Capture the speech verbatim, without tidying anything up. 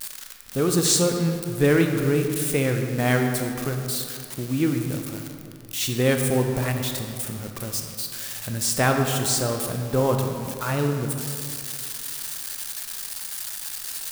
There was a certain very great fairy married to a prince who wearied of her. She therefore banished him from her presence, and established herself and daughter on the island of